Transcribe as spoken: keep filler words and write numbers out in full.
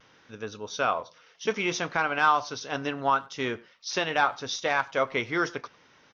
the visible cells. So if you do some kind of analysis and then want to send it out to staff to, okay, here's the